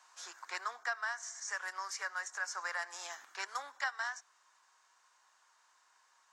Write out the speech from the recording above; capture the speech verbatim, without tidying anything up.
Que nunca más se renuncie a nuestra soberanía, que nunca más